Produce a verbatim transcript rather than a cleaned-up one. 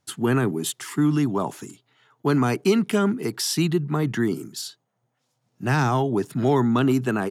when I was truly wealthy, when my income exceeded my dreams. Now, with more money than I